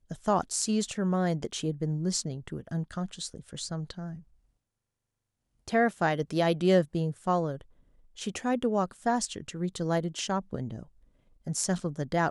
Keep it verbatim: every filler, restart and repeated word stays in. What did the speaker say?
The thought seized her mind that she had been listening to it unconsciously for some time. Terrified at the idea of being followed, she tried to walk faster to reach a lighted shop window, and settled the doubt